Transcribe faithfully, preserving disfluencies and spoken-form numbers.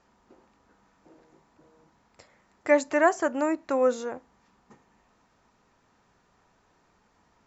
каждый раз одно и тоже